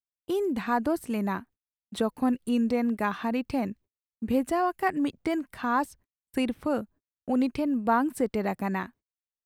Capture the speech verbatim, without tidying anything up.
ᱤᱧ ᱫᱷᱟᱫᱚᱥ ᱞᱮᱱᱟ ᱡᱚᱠᱷᱚᱱ ᱤᱧᱨᱮᱱ ᱜᱟᱹᱦᱟᱨᱤ ᱴᱷᱮᱱ ᱵᱷᱮᱡᱟᱣᱟᱠᱟᱫ ᱢᱤᱫᱴᱟᱝ ᱠᱷᱟᱥ ᱥᱤᱨᱯᱷᱟᱹ ᱩᱱᱤ ᱴᱷᱮᱱ ᱵᱟᱝ ᱥᱮᱴᱮᱨ ᱟᱠᱟᱱᱟ ᱾